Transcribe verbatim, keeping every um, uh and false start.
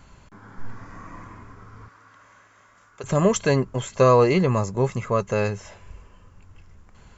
потому что устала или мозгов не хватает